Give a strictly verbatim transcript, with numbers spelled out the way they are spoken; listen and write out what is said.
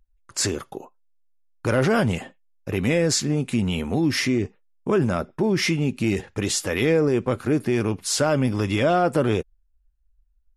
к цирку. Горожане, ремесленники, неимущие, вольноотпущенники, престарелые, покрытые рубцами гладиаторы